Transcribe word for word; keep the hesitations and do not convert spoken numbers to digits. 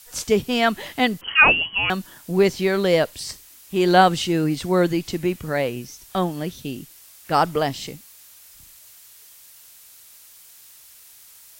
to him and praise him with your lips. He loves you. He's worthy to be praised. Only he. God bless you.